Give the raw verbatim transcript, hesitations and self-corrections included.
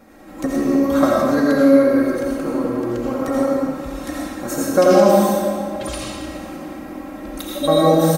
Aceptamos. Vamos